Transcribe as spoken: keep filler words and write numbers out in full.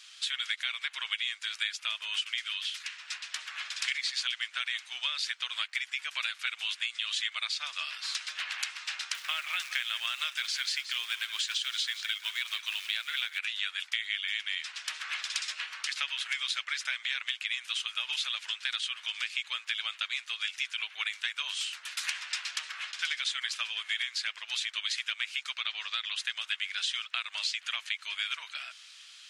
de carne provenientes de Estados Unidos. Crisis alimentaria en Cuba se torna crítica para enfermos, niños y embarazadas. Arranca en La Habana tercer ciclo de negociaciones entre el gobierno colombiano y la guerrilla del E L N. Estados Unidos se apresta a enviar mil quinientos soldados a la frontera sur con México ante el levantamiento del título cuarenta y dos. Delegación estadounidense a propósito visita México para abordar los temas de migración, armas y tráfico de droga.